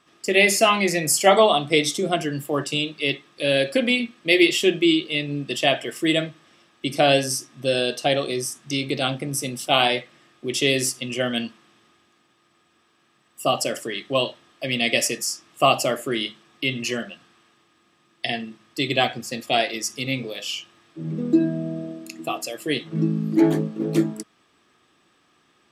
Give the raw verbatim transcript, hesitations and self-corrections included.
Today's song is in Struggle on page two hundred fourteen. It uh, could be, maybe it should be in the chapter Freedom, because the title is Die Gedanken sind frei, which is, in German, thoughts are free. Well, I mean, I guess it's thoughts are free in German. And Die Gedanken sind frei is in English. Thoughts are free.